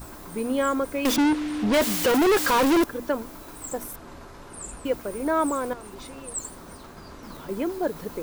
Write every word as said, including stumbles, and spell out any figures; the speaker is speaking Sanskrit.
विनियामकैः यत् दमनकार्यं कृतं तस्य परिणामानां विषये भयं वर्धते।